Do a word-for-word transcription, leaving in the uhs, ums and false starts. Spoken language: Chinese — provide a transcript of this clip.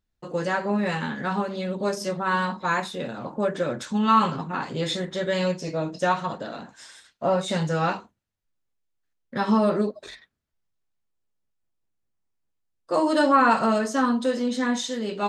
国家公园。然后你如果喜欢滑雪或者冲浪的话，也是这边有几个比较好的呃选择。然后如果购物的话，呃，像旧金山市里，包